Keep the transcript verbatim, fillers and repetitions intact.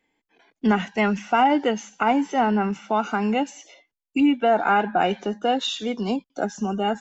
Nach dem Fall des Eisernen Vorhanges überarbeitete Schwidnick das Modell